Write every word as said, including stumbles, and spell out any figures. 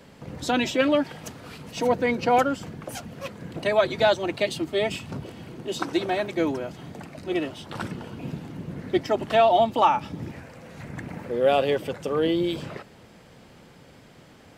Sonny Schindler, Shore Thing Charters. I'll tell you what, you guys want to catch some fish, this is the man to go with. Look at this. Big triple tail on fly. We were out here for three,